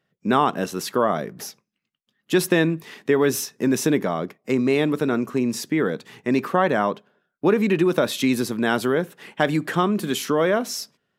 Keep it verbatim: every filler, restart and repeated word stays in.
not as the scribes. Just then there was in the synagogue a man with an unclean spirit, and he cried out, "What have you to do with us, Jesus of Nazareth? Have you come to destroy us?